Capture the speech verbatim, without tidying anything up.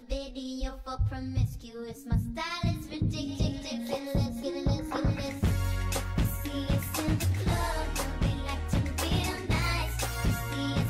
Video for promiscuous, my style is ridiculous. Ridiculous, ridiculous. See us in the club, but we like to be nice. You see us